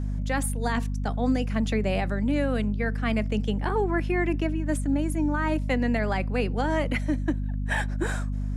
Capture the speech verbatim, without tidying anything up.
just left the only country they ever knew, and you're kind of thinking, oh, we're here to give you this amazing life. And then they're like, wait, what?